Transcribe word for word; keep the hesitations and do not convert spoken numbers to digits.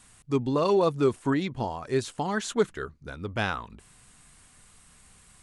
The blow of the free paw is far swifter than the bound.